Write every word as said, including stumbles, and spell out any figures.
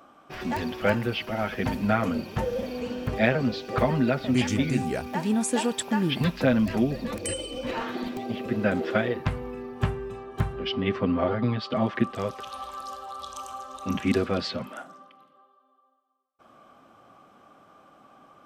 in den fremde Sprache mit Namen. Ernst, komm, lass uns spielen. Vino să joci cu mine. Schnitz einen Bogen. Ich bin dein Pfeil. Der Schnee von morgen ist aufgetaut und wieder war Sommer.